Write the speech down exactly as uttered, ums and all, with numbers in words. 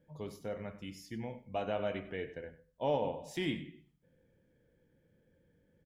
Costernatissimo, badava a ripetere: – Oh, sì!